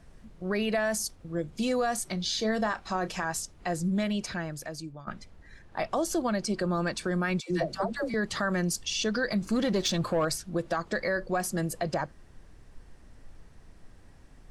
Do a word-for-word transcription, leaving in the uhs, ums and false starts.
rate us, review us, and share that podcast as many times as you want. I also want to take a moment to remind you that Doctor Vera Tarman's Sugar and Food Addiction course with Doctor Eric Westman's Adapt